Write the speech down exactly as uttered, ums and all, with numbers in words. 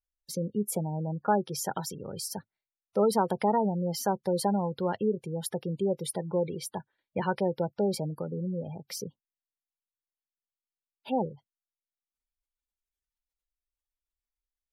itsenäinen kaikissa asioissa. Toisaalta käräjämies saattoi sanoutua irti jostakin tietystä godista ja hakeutua toisen godin mieheksi. Hell.